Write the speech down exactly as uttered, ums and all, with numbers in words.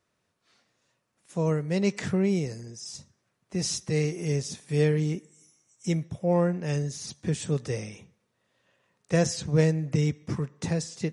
For many Koreans, this day is very important and special day. That's when they protested